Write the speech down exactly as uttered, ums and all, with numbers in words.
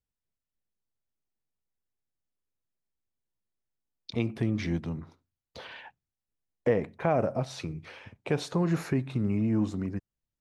Entendido. É, cara, assim, questão de fake news, mídia